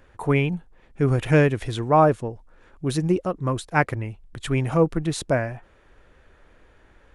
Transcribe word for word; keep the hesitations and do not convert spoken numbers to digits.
Queen, who had heard of his arrival, was in the utmost agony between hope and despair.